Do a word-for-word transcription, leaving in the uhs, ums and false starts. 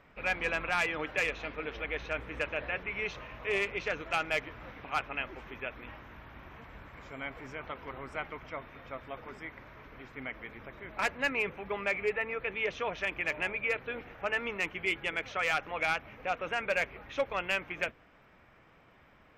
Remélem rájön, hogy teljesen fölöslegesen fizetett eddig is, és ezután meg hát ha nem fog fizetni. És ha nem fizet, akkor hozzátok csak csatlakozik, és ti megvéditek őket? Hát nem én fogom megvédeni őket, mi ezt soha senkinek nem ígértünk, hanem mindenki védje meg saját magát. Tehát az emberek sokan nem fizetnek.